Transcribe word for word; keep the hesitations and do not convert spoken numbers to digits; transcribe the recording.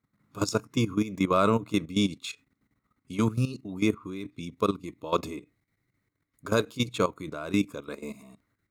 भसकती हुई दीवारों के बीच यूं ही उगे हुए पीपल के पौधे घर की चौकीदारी कर रहे हैं।